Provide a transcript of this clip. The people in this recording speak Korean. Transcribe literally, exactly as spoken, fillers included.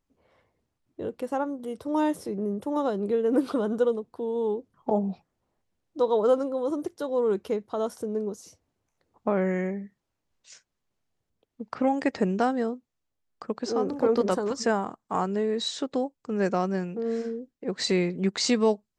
이렇게 사람들이 통화할 수 있는 통화가 연결되는 걸 만들어 놓고 어, 너가 원하는 것만 선택적으로 이렇게 받아 쓰는 거지. 헐. 그런 게 된다면 그렇게 응, 사는 그럼 것도 괜찮아? 나쁘지 아- 않을 수도. 근데 나는 음, 역시 육십억